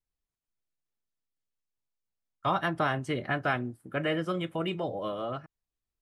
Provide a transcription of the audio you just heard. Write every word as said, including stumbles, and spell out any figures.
Có an toàn chị, an toàn, cái đấy là giống như phố đi bộ ở